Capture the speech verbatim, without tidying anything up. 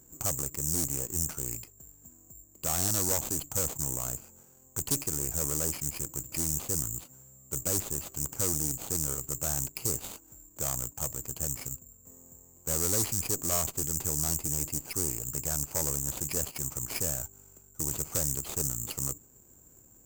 public and media intrigue. Diana Ross's personal life, particularly her relationship with Gene Simmons, the bassist and co-lead singer of the band Kiss, garnered public attention. Their relationship lasted until nineteen eighty-three and began following a suggestion from Cher, who was a friend of Simmons from a